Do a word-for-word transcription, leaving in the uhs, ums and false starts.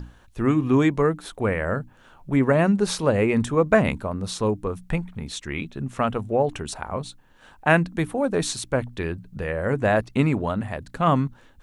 Through Louisburg Square, we ran the sleigh into a bank on the slope of Pinckney Street in front of Walter's house, and before they suspected there that anyone had come,